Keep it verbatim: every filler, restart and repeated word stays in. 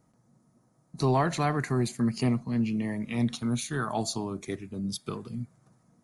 The large laboratories for mechanical engineering and chemistry are also located in this building.